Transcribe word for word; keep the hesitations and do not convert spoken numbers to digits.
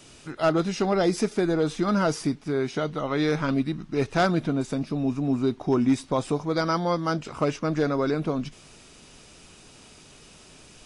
البته شما رئیس فدراسیون هستید، شاید آقای حمیدی بهتر میتونستن چون موضوع موضوع کلیست پاسخ بدن، اما من خواهش می‌کنم جناب عالی تا اونجا